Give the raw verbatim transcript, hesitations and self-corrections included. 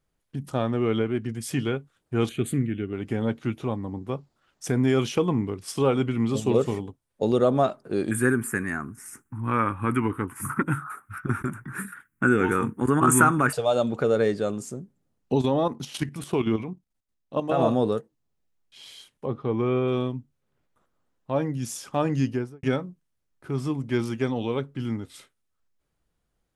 Bir tane böyle bir birisiyle yarışasım geliyor böyle genel kültür anlamında. Seninle yarışalım mı böyle? Sırayla birbirimize soru Olur. soralım. Olur ama e, üzerim seni yalnız. Ha, hadi bakalım. Hadi O, bakalım. O zaman o zaman, sen başla madem bu kadar heyecanlısın. o zaman şıklı soruyorum. Tamam Ama olur. şş, bakalım hangisi hangi gezegen kızıl gezegen olarak bilinir?